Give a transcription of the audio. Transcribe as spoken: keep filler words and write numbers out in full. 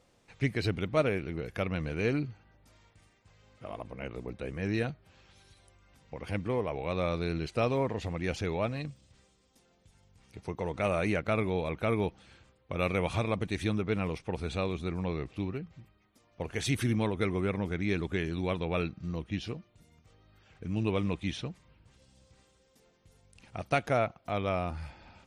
En fin, que se prepare Carmen Medel, la van a poner de vuelta y media. Por ejemplo, la abogada del Estado, Rosa María Seoane, que fue colocada ahí a cargo, al cargo para rebajar la petición de pena a los procesados del uno de octubre, porque sí firmó lo que el gobierno quería y lo que Eduardo Val no quiso. El mundo Val no quiso. Ataca a la